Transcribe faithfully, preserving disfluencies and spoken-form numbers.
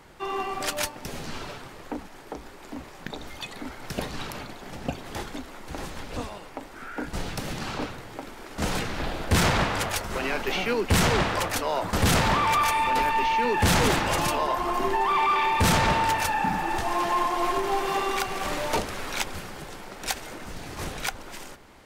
When you have to shoot, shoot or talk. When you have to shoot, shoot or talk.